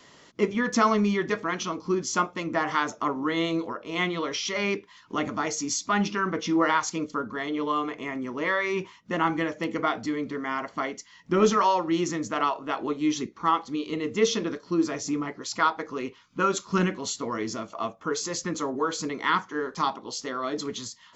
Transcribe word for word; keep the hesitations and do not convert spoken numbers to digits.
If you're telling me your differential includes something that has a ring or annular shape, like if I see sponge derm, but you were asking for granuloma annulare, then I'm going to think about doing dermatophytes. Those are all reasons that I'll, that will usually prompt me, in addition to the clues I see microscopically, those clinical stories of, of persistence or worsening after topical steroids, which is